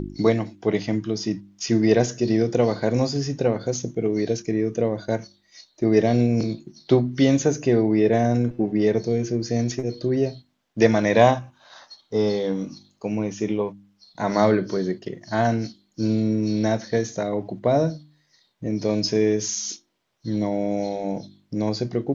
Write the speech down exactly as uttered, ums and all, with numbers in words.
Bueno, por ejemplo, si, si hubieras querido trabajar, no sé si trabajaste, pero hubieras querido trabajar, te hubieran, ¿tú piensas que hubieran cubierto esa ausencia tuya de manera, eh, ¿cómo decirlo? Amable, pues de que, ah, mm, Nadja está ocupada, entonces no, no se preocupe.